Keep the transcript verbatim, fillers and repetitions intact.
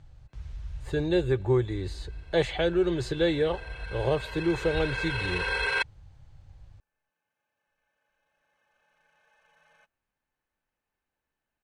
Tenna deg wul-is: acḥal ur mmeslayeɣ ɣef tlufa am tigi.